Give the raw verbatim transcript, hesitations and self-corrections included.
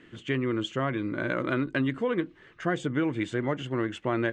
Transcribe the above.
It's genuine Australian. Uh, and, and you're calling it traceability, Steve. I just want to explain that.